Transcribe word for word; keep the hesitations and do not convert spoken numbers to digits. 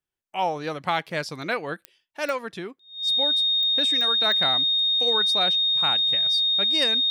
all the other podcasts on the network, head over to sportshistorynetwork.com forward slash podcast. Again,